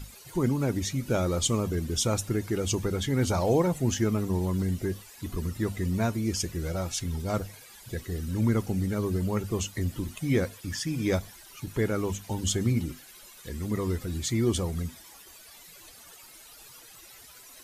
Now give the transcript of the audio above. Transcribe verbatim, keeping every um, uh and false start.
Dijo en una visita a la zona del desastre que las operaciones ahora funcionan normalmente y prometió que nadie se quedará sin hogar, ya que el número combinado de muertos en Turquía y Siria supera los once mil. El número de fallecidos aumentó.